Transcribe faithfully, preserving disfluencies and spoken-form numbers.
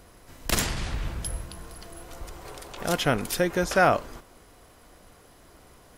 Y'all trying to take us out.